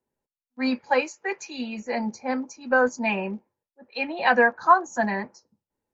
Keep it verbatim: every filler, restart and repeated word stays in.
Replace the T's in Tim Tebow's name with any other consonant